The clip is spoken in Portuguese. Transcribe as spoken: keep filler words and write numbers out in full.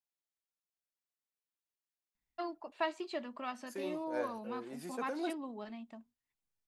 O- faz sentido, o croissant tem Sim, o, é, uma, é, um existe até formato uma, de lua, né? Então.